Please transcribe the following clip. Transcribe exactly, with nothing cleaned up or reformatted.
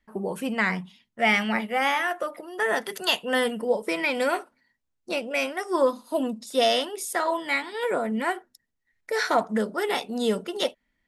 của bộ phim này. Và ngoài ra á, tôi cũng rất là thích nhạc nền của bộ phim này nữa. Nhạc nền nó vừa hùng tráng sâu lắng, rồi nó kết hợp được với lại nhiều cái nhạc